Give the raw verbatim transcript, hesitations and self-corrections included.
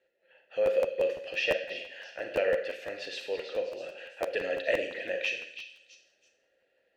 However, both Poshepny and director Francis Ford Coppola have denied any connection.